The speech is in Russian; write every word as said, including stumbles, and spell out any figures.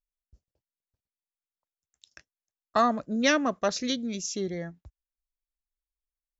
ам няма последняя серия